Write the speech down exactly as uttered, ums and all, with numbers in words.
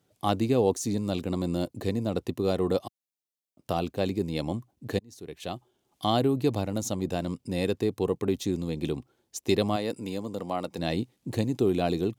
അധിക ഓക്സിജൻ നൽകണമെന്ന് ഖനി നടത്തിപ്പുകാരോട് താൽക്കാലിക നിയമം, ഖനി സുരക്ഷ, ആരോഗ്യ ഭരണ സംവിധാനം നേരത്തെ പുറപ്പെടുവിച്ചിരുന്നുവെങ്കിലും സ്ഥിരമായ നിയമനിർമ്മാണത്തിനായി ഖനി തൊഴിലാളികൾ